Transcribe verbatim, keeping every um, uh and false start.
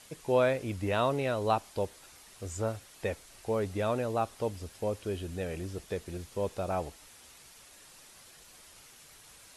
е кой е идеалният лаптоп за теб. Кой е идеалният лаптоп за твоето ежедневие, или за теб, или за твоята работа.